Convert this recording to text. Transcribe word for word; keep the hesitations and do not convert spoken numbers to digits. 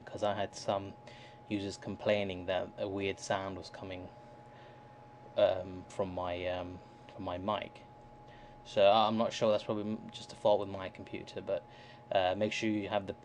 because I had some users complaining that a weird sound was coming um, from my um, from my mic. So I'm not sure, that's probably just a fault with my computer, but uh, make sure you have the